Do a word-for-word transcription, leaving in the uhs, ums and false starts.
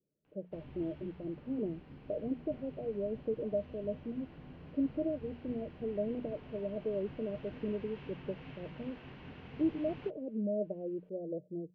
professional in Fontana, but wants to help our real estate investor listeners, consider reaching out to learn about collaboration opportunities with this podcast. We'd love to add more value to our listeners